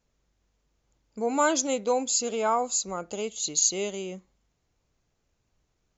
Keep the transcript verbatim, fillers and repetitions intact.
бумажный дом сериал смотреть все серии